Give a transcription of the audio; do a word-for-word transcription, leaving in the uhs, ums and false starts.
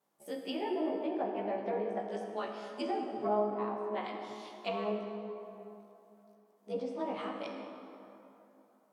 So these are men, I think, like in their thirties at this point. These are grown ass men, and they just let it happen.